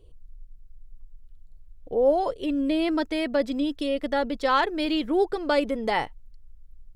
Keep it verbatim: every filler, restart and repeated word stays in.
ओह् इन्ने मते बजनी केक दा बिचार मेरी रूह् कंबाई दिंदा ऐ।